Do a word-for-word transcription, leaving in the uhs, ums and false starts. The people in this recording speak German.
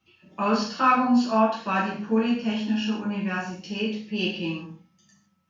Austragungsort war die Polytechnische Universität Peking.